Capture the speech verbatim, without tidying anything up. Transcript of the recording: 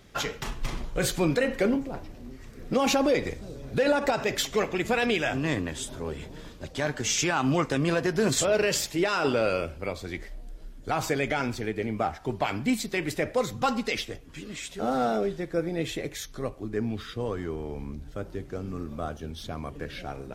Ce? Îți spun drept că nu-mi place. Nu așa, băiete? Dă-i la cap, excrocului, fără milă. Nene, Stroi, dar chiar că și am multă milă de dânsul. Fără sfială, vreau să zic. Lasă eleganțele de limbaj. Cu bandiții trebuie să te porți banditește. Bine știu. Ah, uite că vine și excrocul de Mușoiu. Fate că nu-l bagi în seamă pe șarla.